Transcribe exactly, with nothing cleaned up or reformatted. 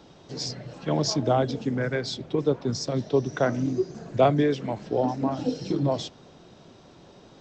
que é uma cidade que merece toda a atenção e todo o carinho, da mesma forma que o nosso